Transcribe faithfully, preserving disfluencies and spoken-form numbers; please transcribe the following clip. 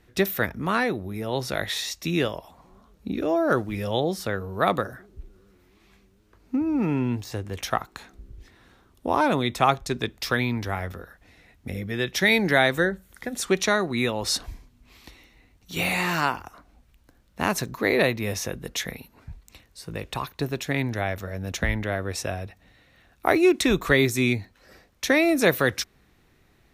different. My wheels are steel. Your wheels are rubber. Hmm, said the truck. Why don't we talk to the train driver? Maybe the train driver can switch our wheels. Yeah, that's a great idea, said the train. So they talked to the train driver, and the train driver said, Are you too crazy? Trains are for... Tr-